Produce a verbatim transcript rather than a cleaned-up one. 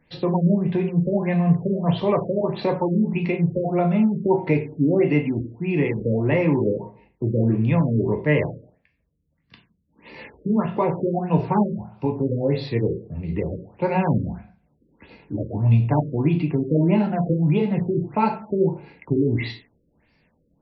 In questo momento impongono con una sola forza politica in Parlamento che chiede di uscire dall'euro e dall'Unione Europea. Fino a qualche anno fa poteva essere un'idea strana. La comunità politica italiana conviene sul fatto che